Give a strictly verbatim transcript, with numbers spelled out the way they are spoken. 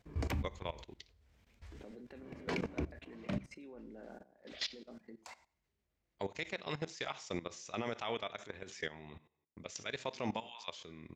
اقفل على طول. طب انت بالنسبه لك بقى الاكل الهيلثي ولا الاكل الانهيلثي؟ هو كده كده الانهيلثي احسن، بس انا متعود على الاكل الهيلثي عموما، بس بقالي فتره مبوظ عشان